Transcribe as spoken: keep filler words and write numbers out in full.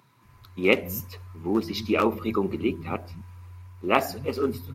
Jetzt, wo sich die Aufregung gelegt hat, lass es uns